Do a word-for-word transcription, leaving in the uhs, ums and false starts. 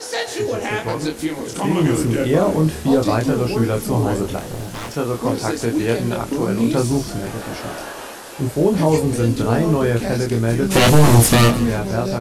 müssen er und vier weitere Schüler zu Hause bleiben. Weitere Kontakte werden aktuell untersucht, meldet die Stadt. In Frohnhausen sind drei neue Fälle gemeldet worden.